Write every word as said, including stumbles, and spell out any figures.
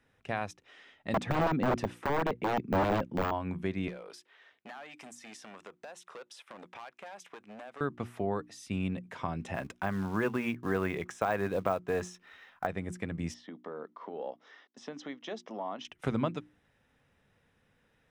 cast and turn them into four to eight minute long videos. Now you can see some of the best clips from the podcast with never before seen content. I'm really, really excited about this. I think it's going to be super cool. Since we've just launched for the month of